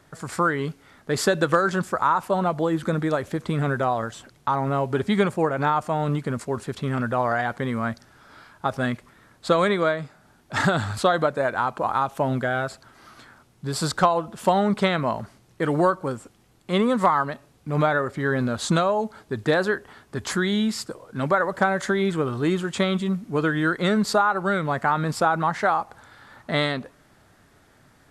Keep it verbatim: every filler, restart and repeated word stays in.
for free. They said the version for iPhone, I believe, is going to be like fifteen hundred dollars. I don't know, but if you can afford an iPhone, you can afford a fifteen hundred dollar app anyway, I think. So anyway, sorry about that, iPhone guys. This is called Phone Camo. It'll work with any environment, no matter if you're in the snow, the desert, the trees, no matter what kind of trees, whether the leaves are changing, whether you're inside a room like I'm inside my shop, and